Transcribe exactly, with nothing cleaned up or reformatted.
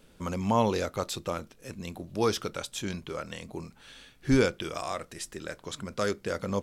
tämmöinen malli ja katsotaan, että, että niin kuin, voisiko tästä syntyä niin kuin hyötyä artistille, että koska me tajuttiin aika